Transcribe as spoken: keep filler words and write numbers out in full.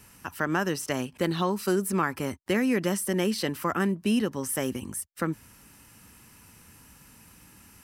For Mother's Day, then Whole Foods Market. They're your destination for unbeatable savings. From